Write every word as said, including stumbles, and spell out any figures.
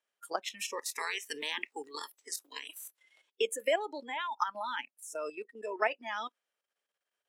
collection of short stories, The Man Who Loved His Wife. It's available now online, so you can go right now